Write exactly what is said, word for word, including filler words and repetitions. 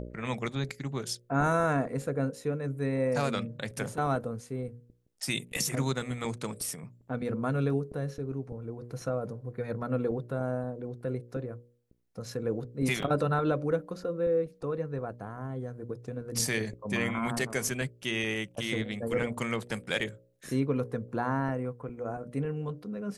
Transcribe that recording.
pero no me acuerdo de qué grupo es. Ah, esa canción es de, Sabaton, ahí de está. Sabaton, sí. Sí, ese A, grupo también me gusta muchísimo. a mi hermano le gusta ese grupo, le gusta Sabaton, porque a mi hermano le gusta, le gusta la historia. Entonces le gusta, y Sí, Sabaton habla puras cosas de historias, de batallas, de cuestiones del sí, Imperio tienen muchas Romano, canciones que, la que Segunda Guerra. vinculan con los templarios. Sí, con los templarios, con los... ah, tienen un montón de canciones